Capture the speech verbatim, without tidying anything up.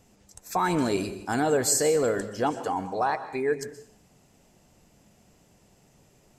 Finally, another sailor jumped on Blackbeard's